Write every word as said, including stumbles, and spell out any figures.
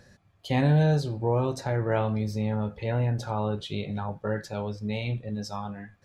Canada's Royal Tyrrell Museum of Paleontology in Alberta was named in his honour.